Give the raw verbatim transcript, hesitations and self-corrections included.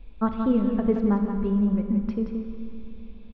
not hear of his mother being written to.